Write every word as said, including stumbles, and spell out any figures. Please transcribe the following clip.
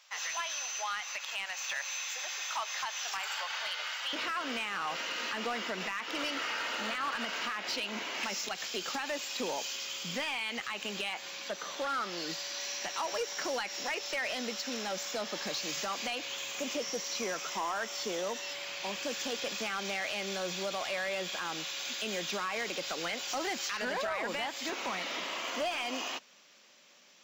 That's why you want the canister. So this is called customizable cleaning. See how now I'm going from vacuuming, now I'm attaching my Flexi crevice tool. Then I can get the crumbs that always collect right there in between those sofa cushions, don't they? You can take this to your car too. Also take it down there in those little areas um, in your dryer to get the lint oh, that's out true. of the dryer bit. That's a good point. Then